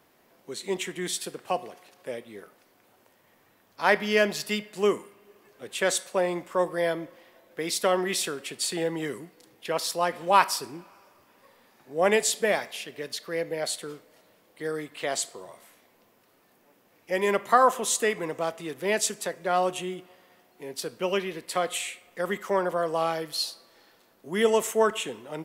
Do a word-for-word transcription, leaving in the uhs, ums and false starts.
was introduced to the public that year. I B M's Deep Blue, a chess-playing program based on research at C M U, just like Watson, won its match against Grandmaster Garry Kasparov. And in a powerful statement about the advance of technology and its ability to touch every corner of our lives, Wheel of Fortune